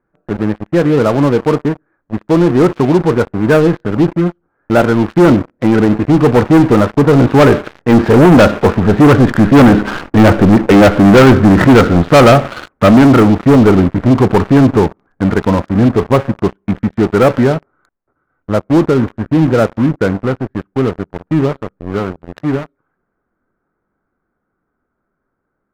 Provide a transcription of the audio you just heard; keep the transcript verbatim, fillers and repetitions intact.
El beneficiario del abono deporte dispone de ocho grupos de actividades, servicios, la reducción en el veinticinco por ciento en las cuotas mensuales en segundas o sucesivas inscripciones en, activi en actividades dirigidas en sala, también reducción del veinticinco por ciento en reconocimientos básicos y fisioterapia, la cuota de inscripción gratuita en clases y escuelas deportivas, actividades dirigidas,